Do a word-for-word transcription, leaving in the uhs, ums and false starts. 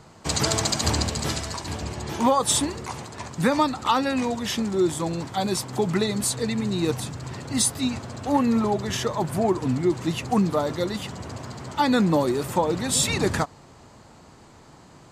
Watson, wenn man alle logischen Lösungen eines Problems eliminiert, ist die unlogische, obwohl unmöglich, unweigerlich eine neue Folge Sidecar.